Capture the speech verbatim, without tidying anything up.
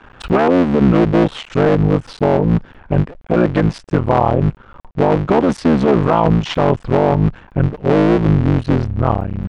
swell the noble strain with song, and elegance divine, while goddesses around shall throng, and all the muses nine.